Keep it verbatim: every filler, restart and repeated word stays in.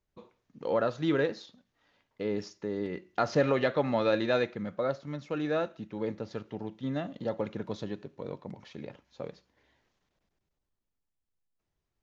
horas libres, este, hacerlo ya con modalidad de que me pagas tu mensualidad y tú vente a hacer tu rutina y ya cualquier cosa yo te puedo como auxiliar, ¿sabes?